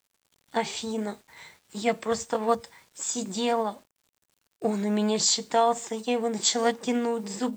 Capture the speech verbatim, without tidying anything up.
Афина, я просто вот сидела, он у меня считался, я его начала тянуть зуб.